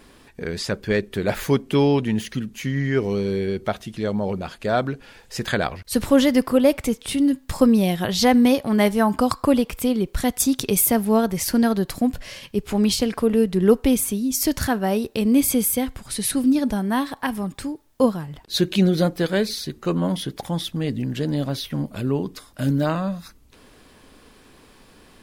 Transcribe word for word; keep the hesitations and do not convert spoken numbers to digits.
Euh, ça peut être la photo d'une sculpture euh, particulièrement remarquable. C'est très large. Ce projet de collecte est une première. Jamais on n'avait encore collecté les pratiques et savoirs des sonneurs de trompe. Et pour Michel Colleux de l'O P C I, ce travail est nécessaire pour se souvenir d'un art avant tout oral. Ce qui nous intéresse, c'est comment se transmet d'une génération à l'autre un art